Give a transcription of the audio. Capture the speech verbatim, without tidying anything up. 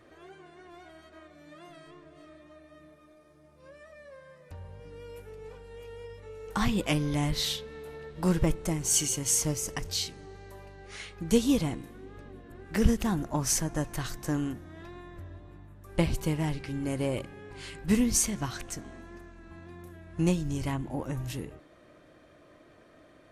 Ay eller, qürbətdən sizə söz açım. Deyirəm, qılıdan olsa da taxtım, bəhtəvər günlərə bürünsə vaxtım, neynirəm o ömrü?